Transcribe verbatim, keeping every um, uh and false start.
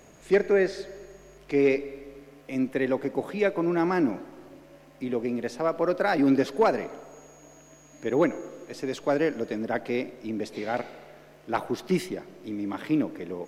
Cierto es que entre lo que cogía con una mano y lo que ingresaba por otra hay un descuadre. Pero bueno, ese descuadre lo tendrá que investigar la justicia y me imagino que lo